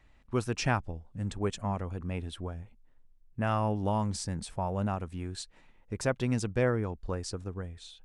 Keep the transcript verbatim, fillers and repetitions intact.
It was the chapel into which Otto had made his way, now long since fallen out of use, excepting as a burial place of the race.